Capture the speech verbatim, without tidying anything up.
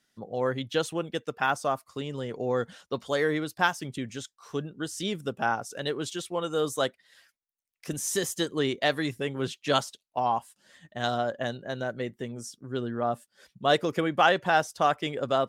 or he just wouldn't get the pass off cleanly, or the player he was passing to just couldn't receive the pass. And it was just one of those, like, consistently everything was just off, uh, and and that made things really rough. Michael, can we bypass talking about